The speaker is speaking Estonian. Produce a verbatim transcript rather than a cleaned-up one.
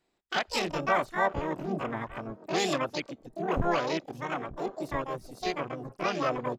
äkki nüüd on taas H B O-d hingama hakanud. Kui eelnevalt tekitati uue hooaja eetris enamalt episoode, siis seekord on kontrolli all vaid